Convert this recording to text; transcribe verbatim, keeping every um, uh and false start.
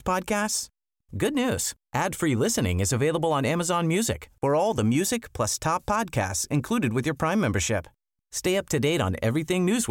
podcasts? Good news. Ad-free listening is available on Amazon Music for all the music plus top podcasts included with your Prime membership. Stay up to date on everything newsworthy